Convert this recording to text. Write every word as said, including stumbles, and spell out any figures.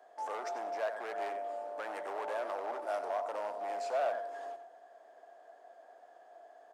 first, and Jack ready to bring the door down, hold it, and I'd lock it on from the inside.